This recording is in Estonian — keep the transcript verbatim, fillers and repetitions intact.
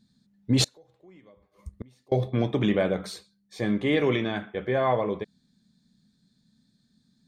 Mis koht kuivab, mis koht muutub libedaks. See on keeruline ja peavalu te-